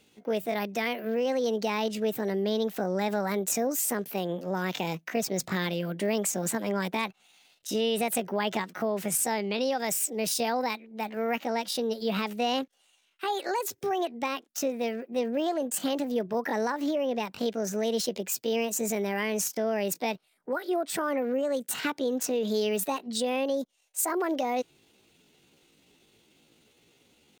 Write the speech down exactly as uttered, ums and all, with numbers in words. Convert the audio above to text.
with that I don't really engage with on a meaningful level until something like a Christmas party or drinks or something like that. Geez, that's a wake-up call for so many of us, Michelle, that, that recollection that you have there. Hey, let's bring it back to the the real intent of your book. I love hearing about people's leadership experiences and their own stories, but what you're trying to really tap into here is that journey. Someone goes,